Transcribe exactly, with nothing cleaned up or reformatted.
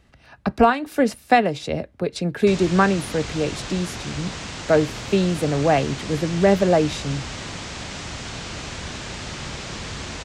Applying for a fellowship, which included money for a PhD student, both fees and a wage, was a revelation.